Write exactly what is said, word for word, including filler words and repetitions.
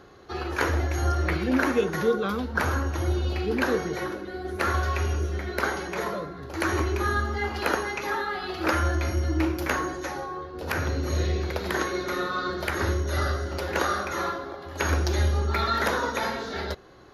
Yumurta geldi. Dur lan. Yumurta geldi.